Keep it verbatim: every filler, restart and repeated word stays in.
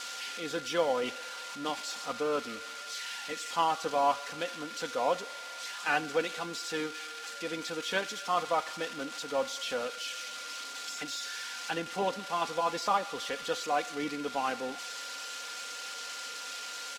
is a joy, not a burden. It's part of our commitment to God, and when it comes to giving to the church, it's part of our commitment to God's church. It's an important part of our discipleship, just like reading the Bible.